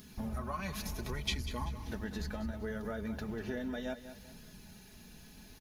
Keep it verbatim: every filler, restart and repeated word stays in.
Arrived. The bridge is gone. The bridge is gone and we're arriving to, we're here in Miami.